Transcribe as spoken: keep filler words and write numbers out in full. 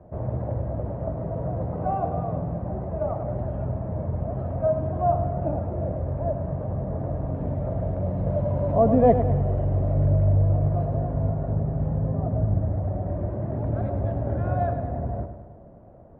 En direct.